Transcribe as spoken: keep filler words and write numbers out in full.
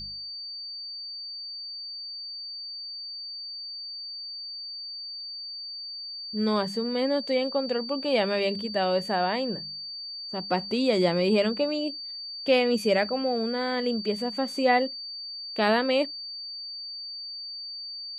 No, hace un mes no estoy en control porque ya me habían quitado esa vaina. Esas pastillas, ya me dijeron que mi, que me hiciera como una limpieza facial cada mes.